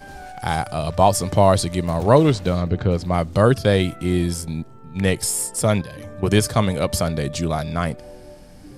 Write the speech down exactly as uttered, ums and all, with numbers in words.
I uh, bought some parts to get my rotors done because my birthday is next Sunday. Well, this coming up Sunday, July ninth.